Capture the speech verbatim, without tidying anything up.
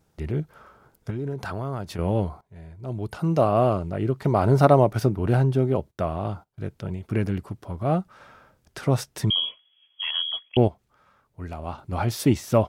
여기는 당황하죠. 예, 나 못한다. 나 이렇게 많은 사람 앞에서 노래한 적이 없다. 그랬더니 브래들리 쿠퍼가 트러스트 미 올라와. 너 할 수 있어.